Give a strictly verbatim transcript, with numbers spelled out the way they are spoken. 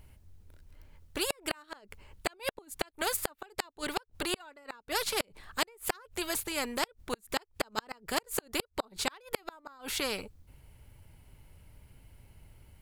પ્રિય ગ્રાહક, તમે પુસ્તકનો સફળતાપૂર્વક પ્રી ઓર્ડર આપ્યો છે અને સાત દિવસની અંદર પુસ્તક તમારા ઘર સુધી પહોંચાડી દેવામાં આવશે.